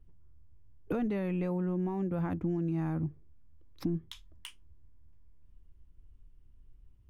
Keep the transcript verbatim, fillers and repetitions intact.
ɗo nder lewru mawndu ha duniyaaru fuu.